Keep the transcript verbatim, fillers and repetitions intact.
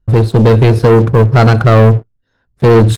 फिर सुबह फिर से उठो, खाना खाओ, फिर